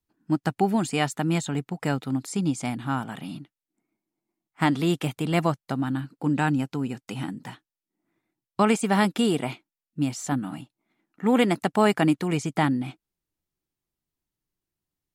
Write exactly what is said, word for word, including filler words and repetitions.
mutta puvun sijasta mies oli pukeutunut siniseen haalariin. Hän liikehti levottomana, kun Danja tuijotti häntä. Olisi vähän kiire, mies sanoi. Luulin, että poikani tulisi tänne.